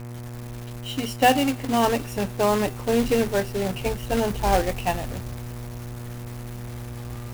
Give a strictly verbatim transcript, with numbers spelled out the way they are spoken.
She studied economics and film at Queen's University in Kingston, Ontario, Canada.